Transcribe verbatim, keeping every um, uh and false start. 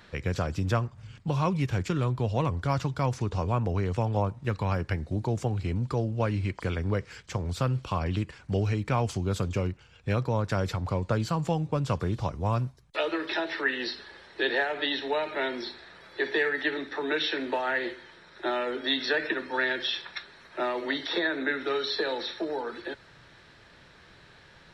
嚟嘅就係戰爭。麥考爾提出兩個可能加速交付台灣武器嘅方案，一個係評估高風險、高威脅嘅領域，重新排列武器交付嘅順序；另一個就係尋求第三方軍售俾台灣。Other countries that have these weapons, if they are given permission by uh, the executive branch, uh, we can move those sales forward.